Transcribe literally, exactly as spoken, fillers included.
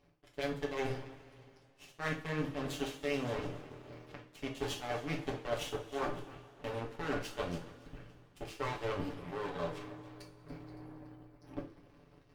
strengthening, strengthen, and sustain them. Teach us how we could best support and encourage them to show them your love.